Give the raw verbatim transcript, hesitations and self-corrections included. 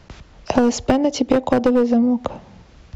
лсп на тебе кодовый замок